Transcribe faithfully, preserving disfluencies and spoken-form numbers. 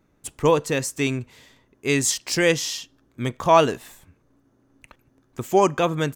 protesting is Trish McAuliffe. The Ford government